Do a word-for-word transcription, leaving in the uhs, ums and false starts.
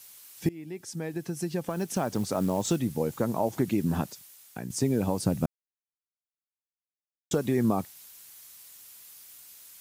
Felix meldete sich auf eine Zeitungsannonce, die Wolfgang aufgegeben hat. Ein Singlehaushalt war außerdem mag